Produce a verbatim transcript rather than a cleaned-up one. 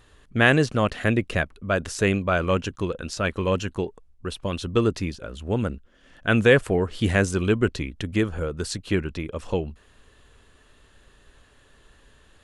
Man is not handicapped by the same biological and psychological responsibilities as woman, and therefore he has the liberty to give her the security of home.